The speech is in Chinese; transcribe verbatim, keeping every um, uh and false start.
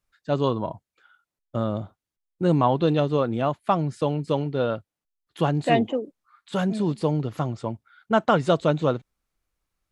叫做什么？呃，那个矛盾叫做你要放松中的专注，专注，专注中的放松。嗯、那到底是要专注还是？